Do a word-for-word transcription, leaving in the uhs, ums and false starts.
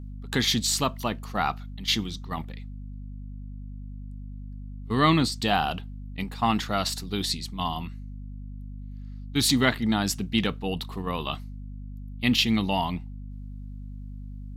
because she'd slept like crap and she was grumpy. Verona's dad, in contrast to Lucy's mom, Lucy recognized the beat-up old Corolla, inching along